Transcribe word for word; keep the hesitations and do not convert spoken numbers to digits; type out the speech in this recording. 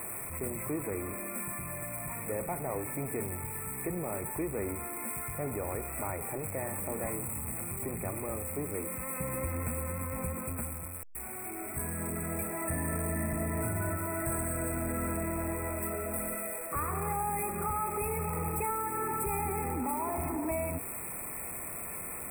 Thưa quý vị, để bắt đầu chương trình, kính mời quý vị theo dõi bài thánh ca sau đây. Xin cảm ơn quý vị.